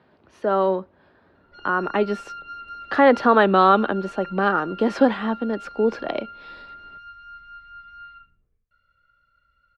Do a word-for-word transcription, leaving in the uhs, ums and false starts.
So um, I just kind of tell my mom, I'm just like, Mom, guess what happened at school today?